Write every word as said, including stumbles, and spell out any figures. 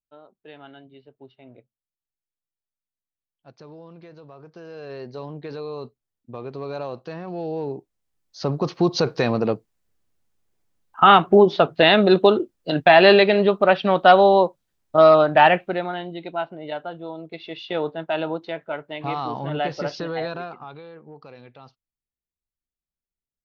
प्रेमानंद जी से पूछेंगे। अच्छा, वो उनके जो भगत, जो उनके जो भगत वगैरह होते हैं वो वो सब कुछ पूछ सकते हैं मतलब। हाँ पूछ सकते हैं बिल्कुल। पहले लेकिन जो प्रश्न होता है वो डायरेक्ट प्रेमानंद जी के पास नहीं जाता, जो उनके शिष्य होते हैं पहले वो चेक करते हैं कि ये हाँ, पूछने उनके लायक शिष्य प्रश्न है कि वगैरह नहीं। आगे वो करेंगे ट्रांसफर।